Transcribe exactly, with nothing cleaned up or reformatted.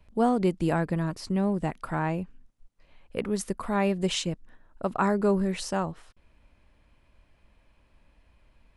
Well did the Argonauts know that cry. It was the cry of the ship, of Argo herself.